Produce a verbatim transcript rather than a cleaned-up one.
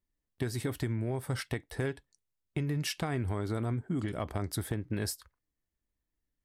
der sich auf dem Moor versteckt hält, in den Steinhäusern am Hügelabhang zu finden ist.